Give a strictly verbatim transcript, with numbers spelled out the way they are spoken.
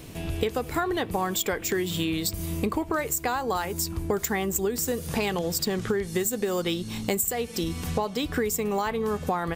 If a permanent barn structure is used, incorporate skylights or translucent panels to improve visibility and safety while decreasing lighting requirements